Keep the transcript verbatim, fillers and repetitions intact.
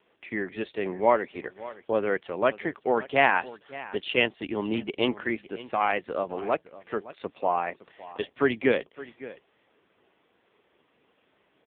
to your existing water heater. Whether it's electric or gas, the chance that you'll need to increase the size of electric supply is pretty good.